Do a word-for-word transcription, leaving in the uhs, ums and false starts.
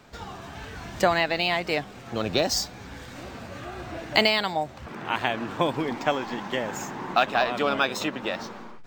Don't have any idea. You want to guess? An animal. I have no intelligent guess. Okay, do you want to make a stupid guess?